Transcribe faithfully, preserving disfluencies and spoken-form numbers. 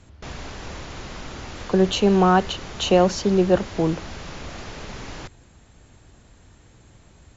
включи матч челси ливерпуль